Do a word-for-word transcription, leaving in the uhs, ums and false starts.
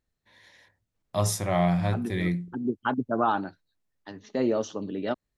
اسرع حد هاتريك. حد حد تبعنا. هتتفاجئ اصلا بالاجابه.